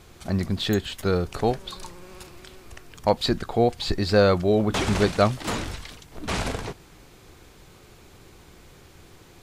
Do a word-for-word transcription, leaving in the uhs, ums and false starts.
and you can search the corpse. Opposite the corpse is a wall which you can break down.